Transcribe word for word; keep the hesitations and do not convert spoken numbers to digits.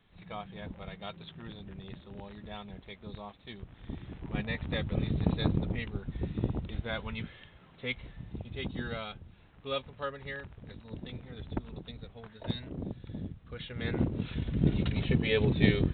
take off yet, but I got the screws underneath, so while you're down there, take those off too. My next step, at least it says in the paper, is that when you take you take your uh, glove compartment here, there's a little thing here, there's two little things that hold this in, push them in, and you, you should be able to